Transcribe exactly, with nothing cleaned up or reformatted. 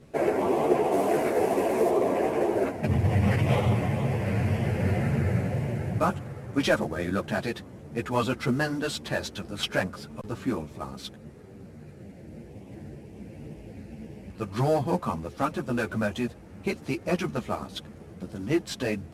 But, whichever way you looked at it, it was a tremendous test of the strength of the fuel flask. The draw hook on the front of the locomotive hit the edge of the flask, but the lid stayed